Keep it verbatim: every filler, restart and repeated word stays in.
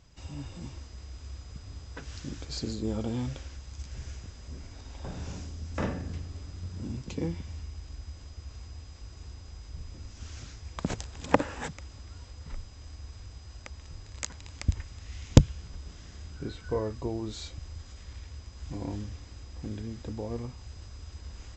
This is the other end. Okay. This part goes um, underneath the boiler.